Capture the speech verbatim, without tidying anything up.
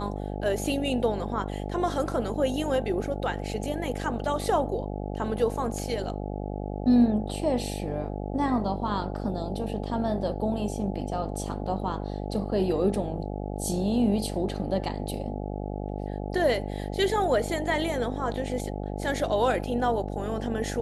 呃新运动的话，他们很可能会因为比如说短时间内看不到效果，他们就放弃了。嗯，确实，那样的话可能就是他们的功利性比较强的话，就会有一种急于求成的感觉。对，就像我现在练的话，就是像是偶尔听到我朋友他们说